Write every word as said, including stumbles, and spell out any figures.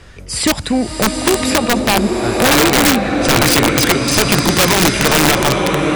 Surtout, on coupe son portable. On est... Ça, est-ce que ça tu le coupes avant mais tu le rallumes après?